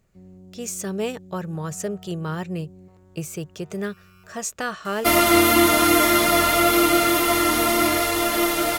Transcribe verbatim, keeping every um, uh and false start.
कि समय और मौसम की मार ने इसे कितना खस्ता हाल